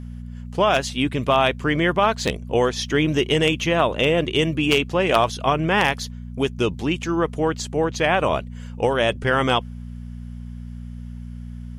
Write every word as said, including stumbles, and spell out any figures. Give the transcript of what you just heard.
Plus, you can buy Premier Boxing or stream the N H L and N B A playoffs on Max with the Bleacher Report Sports add-on or at Paramount.